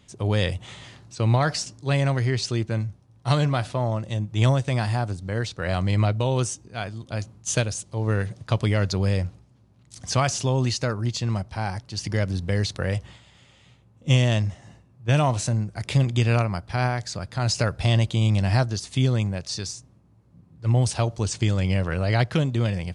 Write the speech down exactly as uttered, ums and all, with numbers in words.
away. So Mark's laying over here sleeping. I'm in my phone, and the only thing I have is bear spray. I mean, my bow is, I, I set us over a couple yards away. So I slowly start reaching in my pack just to grab this bear spray. And then all of a sudden, I couldn't get it out of my pack, so I kind of start panicking, and I have this feeling that's just the most helpless feeling ever. Like, I couldn't do anything. If